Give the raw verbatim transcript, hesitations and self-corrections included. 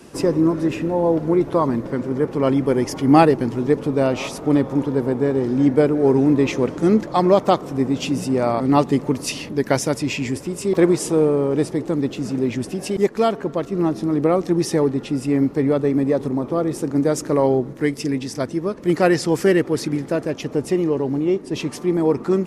Din optzeci și nouă au murit oameni pentru dreptul la liberă exprimare, pentru dreptul de a-și spune punctul de vedere liber oriunde și oricând. Am luat act de decizia Înaltei Curți de Casație și Justiție. Trebuie să respectăm deciziile justiției. E clar că Partidul Național Liberal trebuie să ia o decizie în perioada imediat următoare, să gândească la o proiecție legislativă prin care să ofere posibilitatea cetățenilor României să-și exprime oricând